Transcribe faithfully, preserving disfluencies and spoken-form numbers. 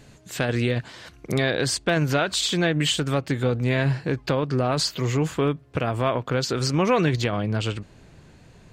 ferie spędzać. Najbliższe dwa tygodnie to dla stróżów prawa okres wzmożonych działań na rzecz